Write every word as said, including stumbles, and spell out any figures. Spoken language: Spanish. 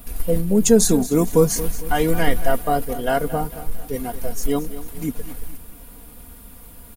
En muchos subgrupos hay una etapa de larva de natación libre.